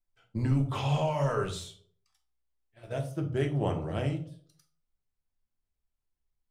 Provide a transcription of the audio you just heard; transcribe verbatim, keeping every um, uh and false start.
New cars. Yeah, that's the big one, right?